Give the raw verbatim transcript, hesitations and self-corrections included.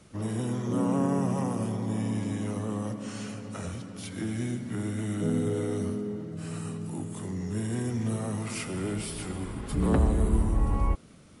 Внимание о тебе у камина в шесть утра.